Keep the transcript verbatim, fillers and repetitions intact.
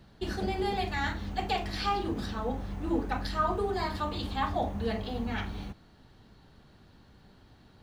ดีขึ้นเรื่อยๆเลยนะและแกก็แค่อยู่เขาอยู่กับเขาดูแลเขาไปอีกแค่หกเดือนเองอะ